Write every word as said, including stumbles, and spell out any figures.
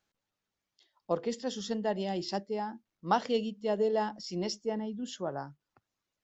Orkestra zuzendaria izatea magia egitea dela sinestea nahi duzu ala?